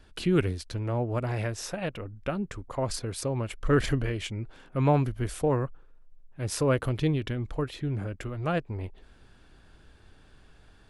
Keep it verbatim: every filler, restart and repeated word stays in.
Curious to know what I had said or done to cause her so much perturbation a moment before, and so I continued to importune her to enlighten me.